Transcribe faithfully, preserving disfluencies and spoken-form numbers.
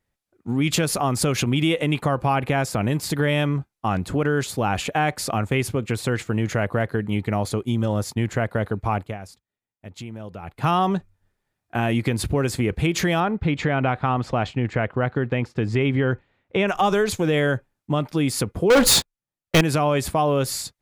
Reach us on social media, IndyCar Podcast on Instagram, on Twitter slash X, on Facebook, just search for New Track Record. And you can also email us, new track record podcast at gmail dot com. Uh, you can support us via Patreon, patreon.com slash New Track Record. Thanks to Xavier and others for their monthly support. And as always, follow us